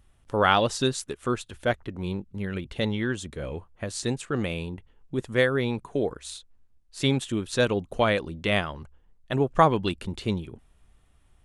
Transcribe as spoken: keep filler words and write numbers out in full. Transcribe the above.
Paralysis that first affected me nearly ten years ago has since remained with varying course, seems to have settled quietly down, and will probably continue.